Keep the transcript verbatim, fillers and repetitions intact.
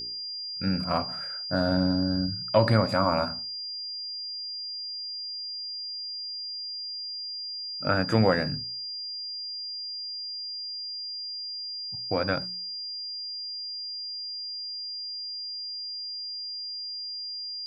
嗯，好，嗯，OK，我想好了。呃，中国人，活的，